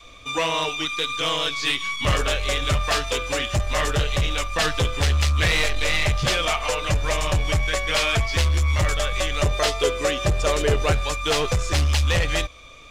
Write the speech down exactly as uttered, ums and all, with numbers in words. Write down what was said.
Run with the gun, G. Murder in the first degree. Murder in the first degree. Man, man, killer on the run with the gun, G. Murder in the first degree. Tell me right, fuck the C eleven.